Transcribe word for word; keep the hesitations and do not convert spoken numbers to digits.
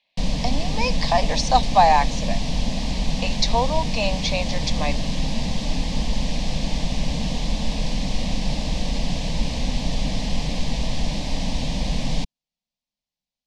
and you may cut yourself by accident. A total game changer to my